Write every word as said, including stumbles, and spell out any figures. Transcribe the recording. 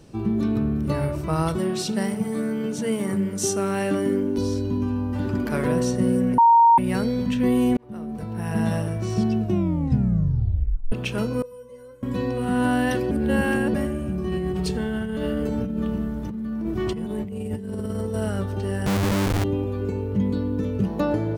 Your father stands in silence, caressing a young dream of the past. A troubled young life that you turned to a needle of death.